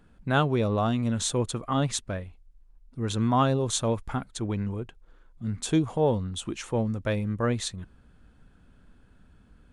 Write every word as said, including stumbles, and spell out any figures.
Now we are lying in a sort of ice bay. There is a mile or so of pack to windward, and two horns which form the bay embracing it.